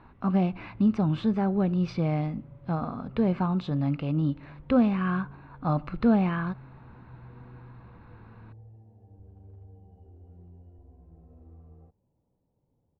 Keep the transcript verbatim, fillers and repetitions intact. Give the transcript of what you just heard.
OK， 你总是在问一些呃对方只能给你对啊，呃不对啊。